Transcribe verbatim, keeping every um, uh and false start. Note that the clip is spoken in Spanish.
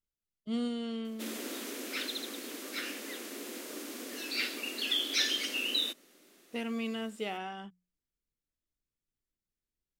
Mm, terminas ya.